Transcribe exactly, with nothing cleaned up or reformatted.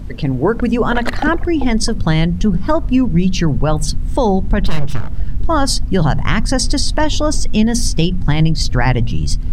can work with you on a comprehensive plan to help you reach your wealth's full potential. Plus, you'll have access to specialists in estate planning strategies.